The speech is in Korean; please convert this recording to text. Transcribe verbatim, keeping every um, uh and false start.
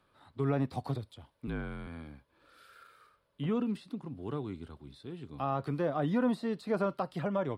논란이 더 커졌죠. 네. 이여름 씨는 그럼 뭐라고 얘기를 하고 있어요 지금? 아 근데 아, 이여름 씨 측에서는 딱히 할 말이